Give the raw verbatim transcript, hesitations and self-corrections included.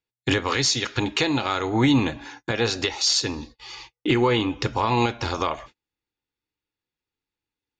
Lebɣi-s yeqqen kan ɣer win ara s-d-iḥessen i wayen tebɣa ad tehder.